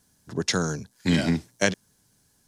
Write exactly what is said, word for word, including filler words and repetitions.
return. Yeah. And